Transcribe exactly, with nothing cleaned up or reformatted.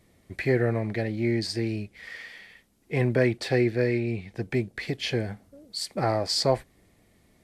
computer, and I'm going to use the N B T V, the big picture uh, soft